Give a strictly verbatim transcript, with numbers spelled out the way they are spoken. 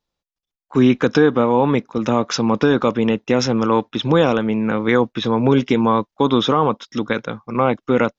Kui ikka tööpäeva hommikul tahaks oma töökabineti asemel hoopis mujale minna või hoopis oma Mulgimaa kodus raamatut lugeda, on aeg pöörata